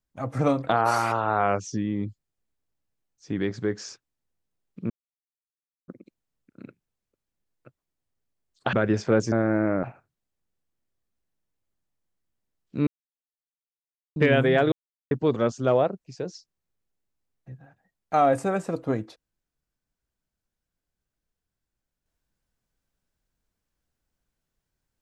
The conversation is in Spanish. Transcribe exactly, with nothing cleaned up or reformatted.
Ah, perdón. Ah, sí. Sí, Vex, Vex. Ah, varias frases. Ah, mm, te daré Mm, algo que podrás lavar, quizás. Ah, ese debe ser Twitch.